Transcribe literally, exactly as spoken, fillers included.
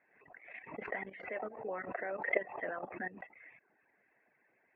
The Spanish Civil War broke this development.